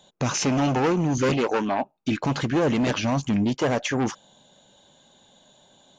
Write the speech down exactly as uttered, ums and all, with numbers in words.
Par ses nombreux nouvelles et romans, il contribue à l'émergence d'une littérature ouvrière.